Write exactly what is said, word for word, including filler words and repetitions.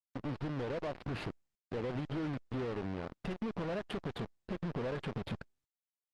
izinlere bakmışım. Ya da video izliyorum ya. Teknik olarak çok açık. Teknik olarak çok açık.